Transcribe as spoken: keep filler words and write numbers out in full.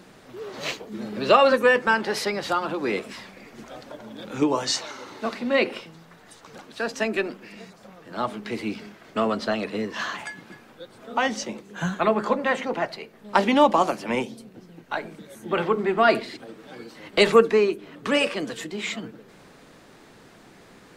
He was always a great man to sing a song at a week. Who was? Lucky Mick. I was just thinking, an awful pity no one sang at his. I'll sing. Huh? I know we couldn't ask you, Patsy. I'd be no bother to me. I, but it wouldn't be right. It would be breaking the tradition.